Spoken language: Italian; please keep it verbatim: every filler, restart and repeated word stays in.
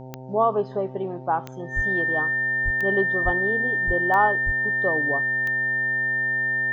Muove i suoi primi passi in Siria, nelle giovanili dell'Al-Futowa.